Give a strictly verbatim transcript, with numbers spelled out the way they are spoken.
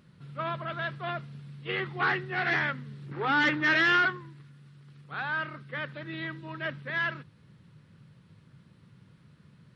Soprattutto i guagnerem. Guagnerem perquè tenim un exèrcit